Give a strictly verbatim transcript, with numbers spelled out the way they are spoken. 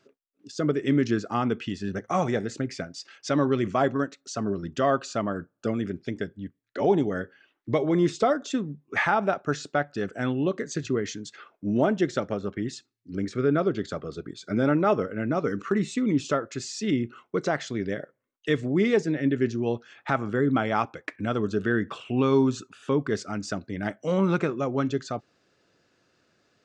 some of the images on the pieces, like, oh yeah, this makes sense. Some are really vibrant, some are really dark, some are don't even think that you go anywhere. But when you start to have that perspective and look at situations, one jigsaw puzzle piece links with another jigsaw puzzle piece, and then another and another, and pretty soon you start to see what's actually there. If we as an individual have a very myopic, in other words, a very close focus on something, and I only look at that one jigsaw